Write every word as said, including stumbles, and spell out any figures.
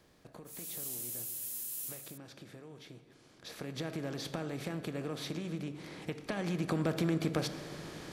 La corteccia ruvida, vecchi maschi feroci, sfregiati dalle spalle ai fianchi da grossi lividi e tagli di combattimenti passati.